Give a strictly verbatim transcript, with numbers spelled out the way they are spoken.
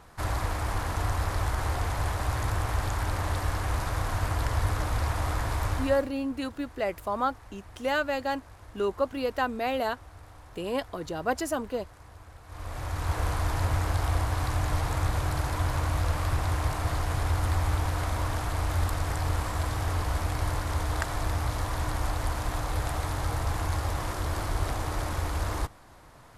Tier ring दिवपी प्लॅटफॉर्माक इतल्या वेगान लोकप्रियता मेळ्ळ्या तें अजापाचें सामकें.